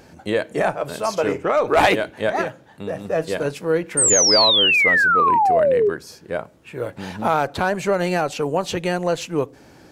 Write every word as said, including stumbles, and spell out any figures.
Yeah, yeah, of somebody, true. Right? Yeah, yeah. yeah. yeah. That, that's yeah. that's very true. Yeah, we all have a responsibility to our neighbors. Yeah, sure. Mm-hmm. uh, time's running out, so once again, let's do a